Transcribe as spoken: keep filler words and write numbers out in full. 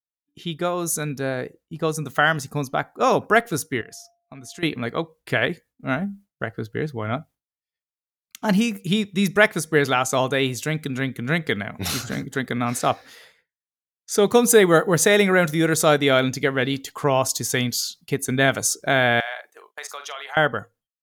he goes and uh, he goes in the pharmacy, comes back, oh, breakfast beers on the street. I'm like, okay, all right, breakfast beers, why not? And he he these breakfast beers last all day. He's drinking, drinking, drinking now. He's drink, drinking nonstop. So come today, we're we're sailing around to the other side of the island to get ready to cross to Saint Kitts and Nevis, uh, a place called Jolly Harbour.